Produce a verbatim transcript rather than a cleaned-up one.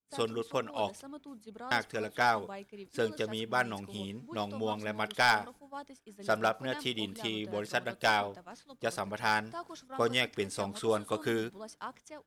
ส่วนหลุดพ้นออกจากเทือละเก้าซึ่งจะมีบ้านหนองหินหนองม่วงและมัดก้าสำหรับเนื้อที่ดินที่บริษัทดังกล่าวจะสัมปทานก็แยกเป็นสองส่วนก็คือ